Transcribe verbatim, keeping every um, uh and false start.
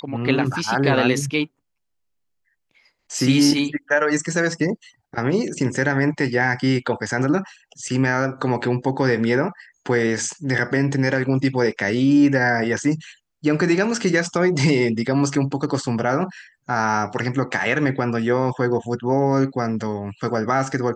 como que la Mm, vale, física del vale. skate. Sí, Sí, sí, sí. claro, y es que, ¿sabes qué? A mí, sinceramente, ya aquí confesándolo, sí me da como que un poco de miedo, pues de repente tener algún tipo de caída y así. Y aunque digamos que ya estoy, de, digamos que un poco acostumbrado a, por ejemplo, caerme cuando yo juego fútbol, cuando juego al básquetbol,